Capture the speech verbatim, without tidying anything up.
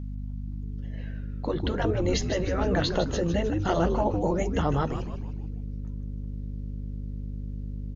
Kultura Ministerioan gastatzen den halako hogeita hamabi.